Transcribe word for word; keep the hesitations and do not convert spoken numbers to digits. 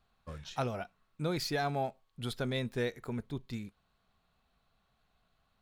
oggi? Allora, noi siamo giustamente come tutti